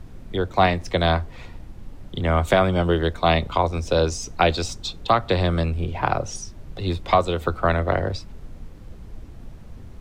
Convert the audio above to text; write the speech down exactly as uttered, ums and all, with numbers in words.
your client's gonna, you know, a family member of your client calls and says, I just talked to him and he has, he's positive for coronavirus.